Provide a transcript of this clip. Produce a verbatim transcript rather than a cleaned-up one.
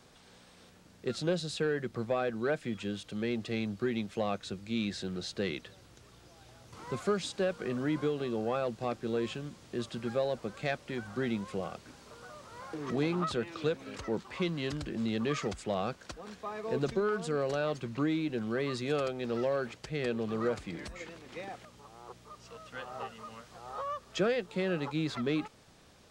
It's necessary to provide refuges to maintain breeding flocks of geese in the state. The first step in rebuilding a wild population is to develop a captive breeding flock. Wings are clipped or pinioned in the initial flock, and the birds are allowed to breed and raise young in a large pen on the refuge. Giant Canada geese mate